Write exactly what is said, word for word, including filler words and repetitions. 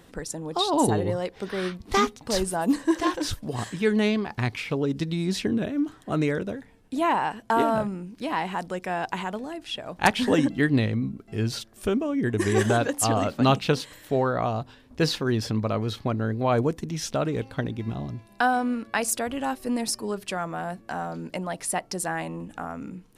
person, which oh, Saturday Light Brigade plays on. That's what your name actually. Did you use your name on the air there? Yeah, um, yeah. Yeah, I had like a I had a live show. Actually, your name is familiar to me, in that That's really uh, not just for uh, this reason, but I was wondering why. What did you study at Carnegie Mellon? Um, I started off in their School of Drama um, in like set design. Um,